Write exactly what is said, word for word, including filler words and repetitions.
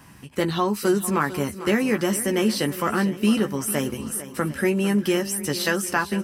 Then Whole Foods Market. They're your destination for unbeatable savings. From premium gifts to show-stopping